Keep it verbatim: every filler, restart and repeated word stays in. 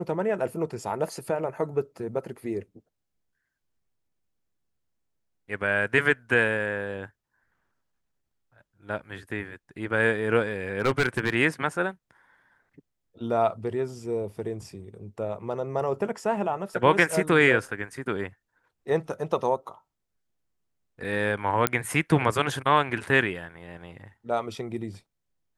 وتمانية ل ألفين وتسعة، نفس فعلا حقبة باتريك فير. يبقى ديفيد آه، لا مش ديفيد، يبقى رو- آه، روبرت بيريز مثلا. لا، بيريز فرنسي. انت ما انا ما انا قلت لك سهل على طب نفسك هو جنسيته ايه يا واسأل. اسطى، جنسيته ايه؟ انت انت توقع. آه، ما هو جنسيته ما اظنش ان هو انجلتري يعني يعني. لا، مش انجليزي.